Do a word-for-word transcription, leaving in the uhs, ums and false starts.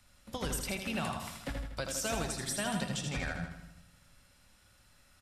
is taking off, but so is your sound engineer.